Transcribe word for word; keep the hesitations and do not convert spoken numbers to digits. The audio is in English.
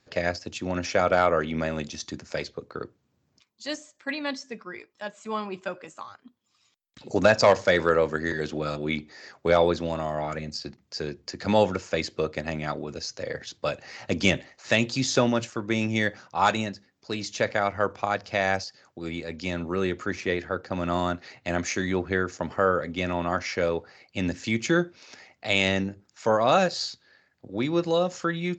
podcast that you want to shout out, or you mainly just do the Facebook group? Just pretty much the group. That's the one we focus on. Well, that's our favorite over here as well. We we always want our audience to, to to come over to Facebook and hang out with us there. But again, thank you so much for being here. Audience, please check out her podcast. We, again, really appreciate her coming on, and I'm sure you'll hear from her again on our show in the future. And for us, we would love for you